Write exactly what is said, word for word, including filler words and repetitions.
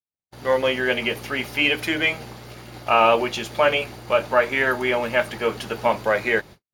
Normally you're going to get three feet of tubing, uh, which is plenty, but right here we only have to go to the pump right here.